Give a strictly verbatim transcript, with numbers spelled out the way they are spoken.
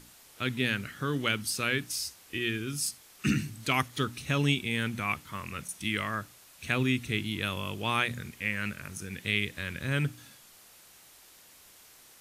Again, her website is D R Kelly Ann dot com. That's D R Kelly, K E L L Y, and Ann as in A N N.